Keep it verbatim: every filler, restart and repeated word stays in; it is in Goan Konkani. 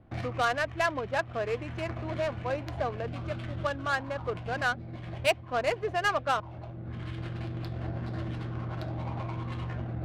दुकानांतल्या म्हज्या खरेदीचेर तूं हे वैध सवलतीचे कूपन मान्य करचो ना हें खरेंच दिसना म्हाका.